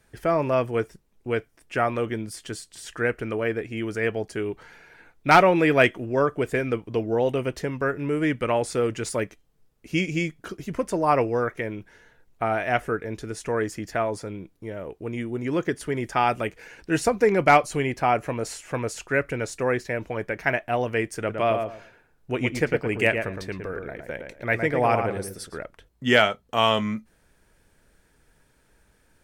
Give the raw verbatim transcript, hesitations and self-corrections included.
I fell in love with, with John Logan's just script and the way that he was able to not only like work within the, the world of a Tim Burton movie, but also just like he, he, he puts a lot of work and uh, effort into the stories he tells. And, you know, when you, when you look at Sweeney Todd, like there's something about Sweeney Todd from a, from a script and a story standpoint that kind of elevates it above what you, what you typically, typically get, get from, from Tim Burton, Burton, I think. And, and I, think I think a lot of it is the script. Yeah. Um,